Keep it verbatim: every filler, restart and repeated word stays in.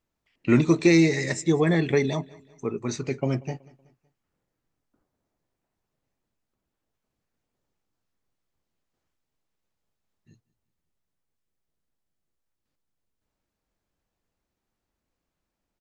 Lo único que ha sido bueno es el Rey León, por, por eso te comenté.